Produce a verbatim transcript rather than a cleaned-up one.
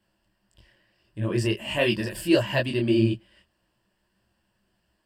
You know, is it heavy? Does it feel heavy to me?